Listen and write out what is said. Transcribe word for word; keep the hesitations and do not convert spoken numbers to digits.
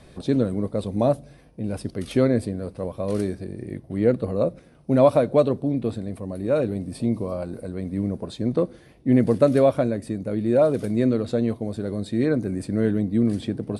en algunos casos más, en las inspecciones y en los trabajadores eh, cubiertos, ¿verdad? Una baja de cuatro puntos en la informalidad, del veinticinco al, al veintiuno por ciento, y una importante baja en la accidentabilidad, dependiendo de los años como se la considera, entre el diecinueve y el veintiuno, un siete por ciento.